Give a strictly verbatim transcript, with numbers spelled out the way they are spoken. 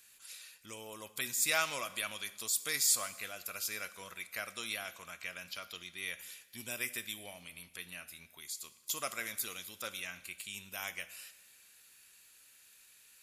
Lo, lo pensiamo, l'abbiamo detto spesso, anche l'altra sera con Riccardo Iacona, che ha lanciato l'idea di una rete di uomini impegnati in questo. Sulla prevenzione, tuttavia, anche chi indaga